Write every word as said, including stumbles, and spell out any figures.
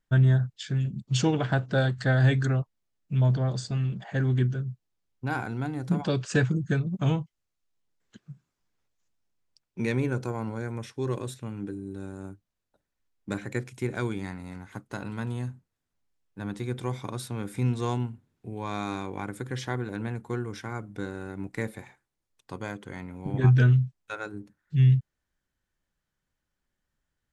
تمانية عشان شغل حتى كهجرة. الموضوع أصلا حلو جدا. لا ألمانيا طبعا. أنت تسافر كده أه. جميلة طبعا، وهي مشهورة أصلا بال بحاجات كتير قوي يعني يعني حتى ألمانيا لما تيجي تروحها أصلا بيبقى في نظام و... وعلى فكرة الشعب الألماني كله شعب آه، مكافح بطبيعته يعني، وهو جدا. اشتغل. مم.